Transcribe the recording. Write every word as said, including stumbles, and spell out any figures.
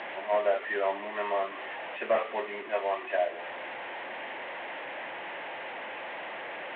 ما در پیرامونمان چه برخوردی میتوان کرد؟